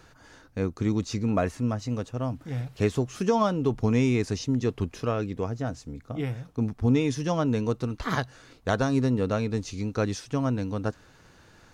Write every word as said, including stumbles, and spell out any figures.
그리고 지금 말씀하신 것처럼 예. 계속 수정안도 본회의에서 심지어 도출하기도 하지 않습니까? 예. 그럼 본회의 수정안 낸 것들은 다 야당이든 여당이든 지금까지 수정안 낸 건 다